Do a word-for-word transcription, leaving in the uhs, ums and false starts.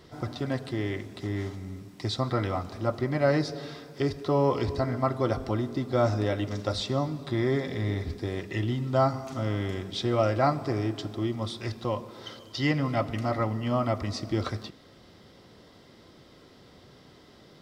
Cuestiones que, que, que son relevantes. La primera es, esto está en el marco de las políticas de alimentación que este, el INDA eh, lleva adelante. De hecho, tuvimos esto, tiene una primera reunión a principio de gestión.